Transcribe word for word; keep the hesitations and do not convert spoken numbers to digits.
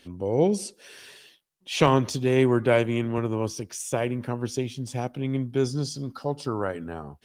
Bulls. Sean, today we're diving in one of the most exciting conversations happening in business and culture right now.